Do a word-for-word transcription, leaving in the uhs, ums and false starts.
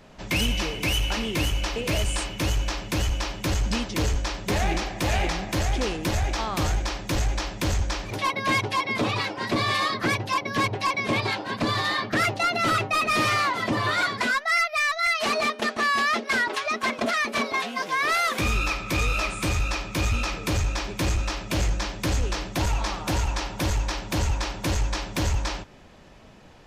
D J Anil A S, D J W N K R.